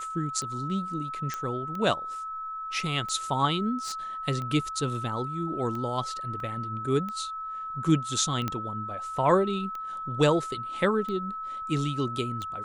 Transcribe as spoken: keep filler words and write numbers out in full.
fruits of legally controlled wealth. Chance finds, as gifts of value or lost and abandoned goods, goods assigned to one by authority, wealth inherited, illegal gains by